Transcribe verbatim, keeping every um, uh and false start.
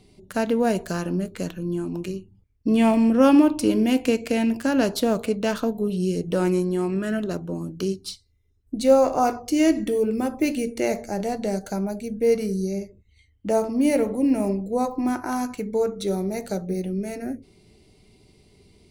kadi wa i kare me keto nyomgi. Nyom romo time keken ka laco ki dako guyie donyo i nyom meno labongo dic. Jo ot tye dul ma pigi tek adada ka ma gibedo iye. Dok myero gunong gwok ma a ki bot jo me kabedo meno.